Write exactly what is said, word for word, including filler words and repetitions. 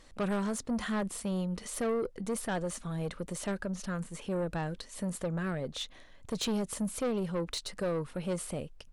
But her husband had seemed so dissatisfied with the circumstances hereabout since their marriage that she had sincerely hoped to go for his sake.